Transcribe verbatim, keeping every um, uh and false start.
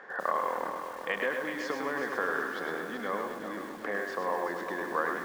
Um, and definitely some learning curves, and you know, parents don't always get it right.